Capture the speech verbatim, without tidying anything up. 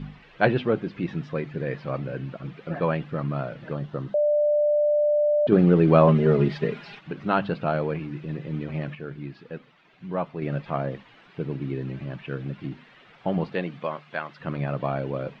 I just wrote this piece in Slate today, so I'm I'm, I'm going from uh, going from doing really well in the early states. But it's not just Iowa. He, in, in New Hampshire, he's at roughly in a tie for the lead in New Hampshire. And if he almost any bounce coming out of Iowa